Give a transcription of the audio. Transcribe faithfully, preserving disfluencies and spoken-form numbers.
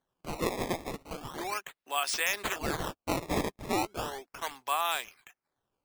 New York, Los Angeles, Google combined.